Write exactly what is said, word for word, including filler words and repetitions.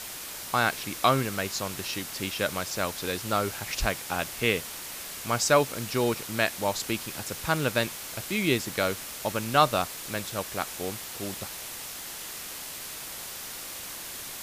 I actually own a Maison de Choupe t-shirt myself, so there's no hashtag ad here. Myself and George met while speaking at a panel event a few years ago of another mental health platform called the